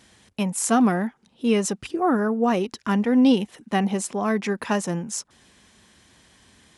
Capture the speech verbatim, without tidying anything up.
In summer, he is a purer white underneath than his larger cousins.